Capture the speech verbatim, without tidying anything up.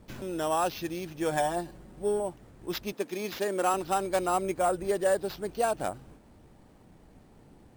नवाज शरीफ जो है वो उसकी तकरीर से इमरान खान का नाम निकाल दिया जाए तो उसमें क्या था?